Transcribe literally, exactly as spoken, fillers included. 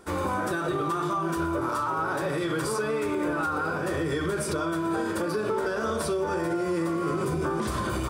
Down deep in my heart, I would say, I would start as it melts away.